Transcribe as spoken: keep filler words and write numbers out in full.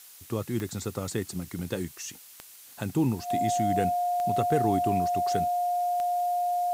tuhatyhdeksänsataaseitsemänkymmentäyksi. Hän tunnusti isyyden, mutta perui tunnustuksen